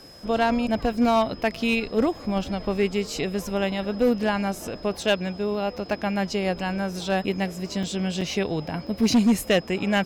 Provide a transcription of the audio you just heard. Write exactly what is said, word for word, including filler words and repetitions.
Borami na pewno taki ruch, można powiedzieć, wyzwoleniowy był dla nas potrzebny. Była to taka nadzieja dla nas, że jednak zwyciężymy, że się uda. No później niestety inaczej